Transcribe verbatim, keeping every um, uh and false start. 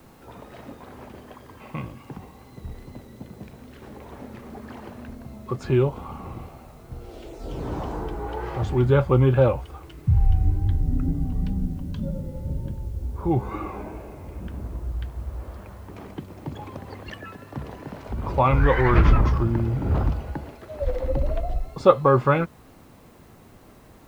Hmm. Let's heal. Because we definitely need health. Whew. Climb the origin tree. What's up, bird friend?